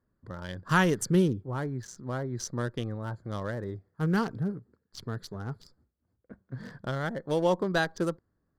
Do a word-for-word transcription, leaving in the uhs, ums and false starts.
Brian. Hi, it's me. Why are you Why are you smirking and laughing already? I'm not. No, smirks, laughs. All right. Well, welcome back to the